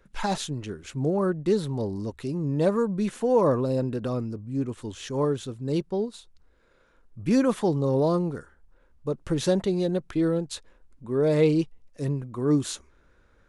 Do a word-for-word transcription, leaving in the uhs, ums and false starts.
Passengers, more dismal-looking, never before landed on the beautiful shores of Naples. Beautiful no longer, but presenting in appearance gray and gruesome.